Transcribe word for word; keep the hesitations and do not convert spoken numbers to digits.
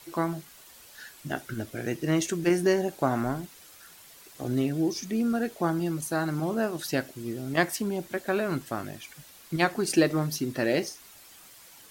реклама. Да, направете нещо без да е реклама. То не е лошо да има реклами, ама сега не мога да е във всяко видео. Някакси ми е прекалено това нещо. Някой следвам с интерес,